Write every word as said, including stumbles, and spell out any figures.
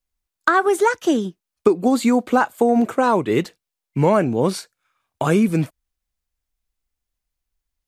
I was lucky. But was your platform crowded? Mine was. I even...